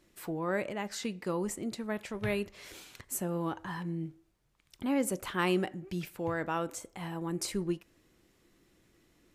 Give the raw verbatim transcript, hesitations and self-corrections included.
before it actually goes into retrograde. So um, there is a time before, about uh, one, two weeks